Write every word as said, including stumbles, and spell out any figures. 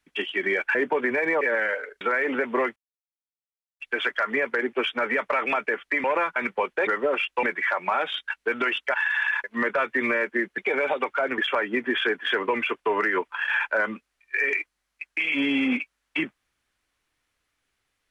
και χειρία. Υπό την έννοια ότι ε, Ισραήλ δεν πρόκειται σε καμία περίπτωση να διαπραγματευτεί τώρα, αν υποτέ. Βεβαίως με τη Χαμάς δεν το έχει κάνει μετά την. Τη, και δεν θα το κάνει η σφαγή της, της εβδόμης Οκτωβρίου. Ε, ε, η,